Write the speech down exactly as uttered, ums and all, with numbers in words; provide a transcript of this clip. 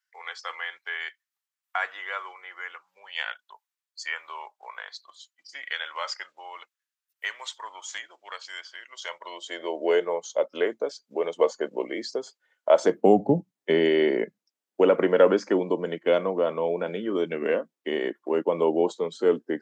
honestamente ha llegado a un nivel muy alto, siendo honestos. Y sí, en el básquetbol hemos producido, por así decirlo, se han producido buenos atletas, buenos basquetbolistas. Hace poco eh, fue la primera vez que un dominicano ganó un anillo de N B A, que fue cuando Boston Celtics